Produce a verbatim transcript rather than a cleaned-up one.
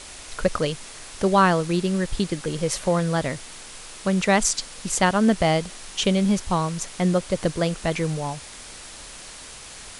quickly, the while reading repeatedly his foreign letter. When dressed, he sat on the bed, chin in his palms, and looked at the blank bedroom wall.